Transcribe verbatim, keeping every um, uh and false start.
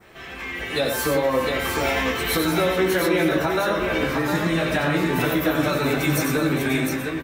Yes, so yes, so, so this is the Film Family and the Khandar is basically a challenge. It's the two thousand eighteen season, which means